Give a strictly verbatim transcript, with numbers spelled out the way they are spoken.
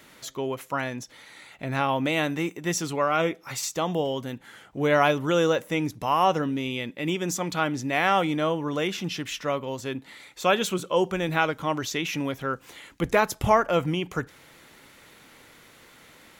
school with friends and how, man, they, this is where I, I stumbled and where I really let things bother me. And, and even sometimes now, you know, relationship struggles. And so I just was open and had a conversation with her. But that's part of me.